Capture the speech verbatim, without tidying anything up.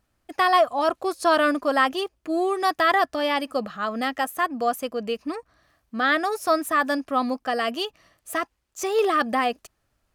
नेतालाई अर्को चरणको लागि पूर्णता र तयारीको भावनाका साथ बसेको देख्नु मानव संसाधन प्रमुखका लागि साँच्चै लाभदायक थियो।